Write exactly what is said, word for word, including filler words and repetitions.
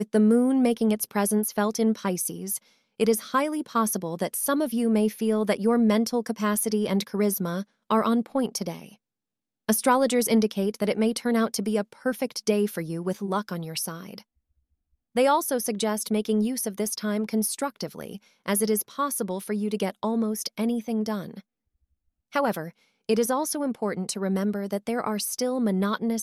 With the moon making its presence felt in Pisces, it is highly possible that some of you may feel that your mental capacity and charisma are on point today. Astrologers indicate that it may turn out to be a perfect day for you with luck on your side. They also suggest making use of this time constructively, as it is possible for you to get almost anything done. However, it is also important to remember that there are still monotonous